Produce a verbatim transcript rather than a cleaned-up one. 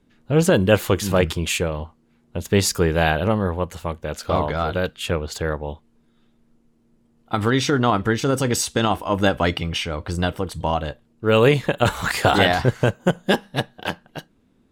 There's that Netflix mm-hmm. Viking show. That's basically that. I don't remember what the fuck that's called. Oh, God. That show was terrible. I'm pretty sure, no, I'm pretty sure that's like a spinoff of that Viking show because Netflix bought it. Really? Oh, God. Yeah.